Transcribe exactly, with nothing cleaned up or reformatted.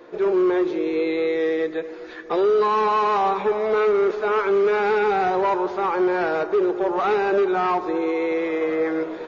مجيد. اللهم انفعنا وارفعنا بالقرآن العظيم